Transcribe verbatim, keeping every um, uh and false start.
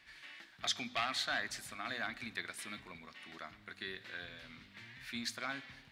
A scomparsa è eccezionale anche l'integrazione con la muratura, perché ehm, Finstral